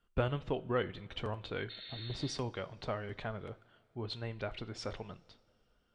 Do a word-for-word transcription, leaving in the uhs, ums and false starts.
Burnhamthorpe Road in Toronto and Mississauga, Ontario, Canada was named after this settlement.